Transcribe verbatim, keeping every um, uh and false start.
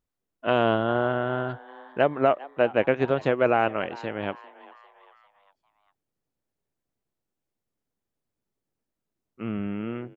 อ่าแล้วแล้วแต่แต่ก็คือต้องใช้เวลาหน่อยใช่ไหมครับอืม